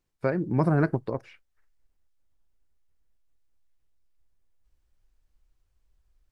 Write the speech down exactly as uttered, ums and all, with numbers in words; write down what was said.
فاهم؟ المطره هناك ما بتقفش.